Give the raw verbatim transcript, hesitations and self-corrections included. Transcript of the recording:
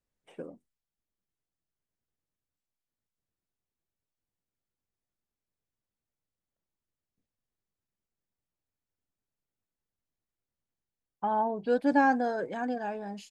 是的。啊，我觉得最大的压力来源是